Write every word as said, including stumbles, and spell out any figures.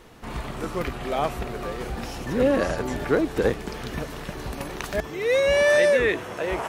Look what a blast of a day. Yeah, it's a great day. Hey dude, are you